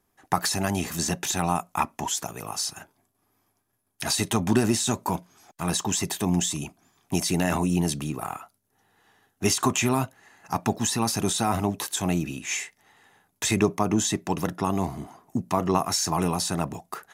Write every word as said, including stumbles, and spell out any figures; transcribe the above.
Pak se na nich vzepřela a postavila se. Asi to bude vysoko, ale zkusit to musí. Nic jiného jí nezbývá. Vyskočila a pokusila se dosáhnout co nejvýš. Při dopadu si podvrtla nohu, upadla a svalila se na bok.